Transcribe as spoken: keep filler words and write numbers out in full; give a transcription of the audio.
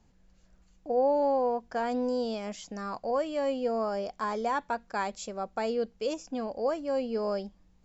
о конечно ой ой ой аля покачева поют песню ой ой ой